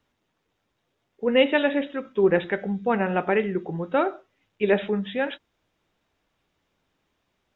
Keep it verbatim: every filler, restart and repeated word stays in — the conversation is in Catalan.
Conèixer les estructures que componen l'aparell locomotor i les funcions que desenvolupa.